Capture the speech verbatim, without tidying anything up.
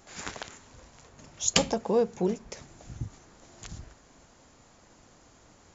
что такое пульт